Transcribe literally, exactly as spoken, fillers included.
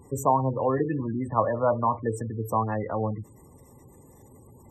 The song has already been released, however, I've not listened to the song. I, I want to